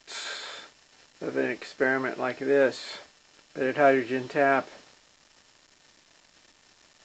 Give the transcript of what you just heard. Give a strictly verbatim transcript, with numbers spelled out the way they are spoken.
of an experiment like this, bedded hydrogen tap.